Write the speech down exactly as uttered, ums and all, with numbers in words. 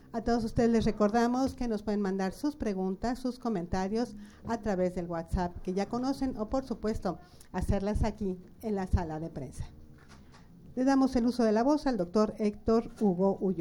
A todos ustedes les recordamos que nos pueden mandar sus preguntas, sus comentarios a través del WhatsApp que ya conocen o, por supuesto, hacerlas aquí en la sala de prensa. Le damos el uso de la voz al doctor Héctor Hugo Ulloa.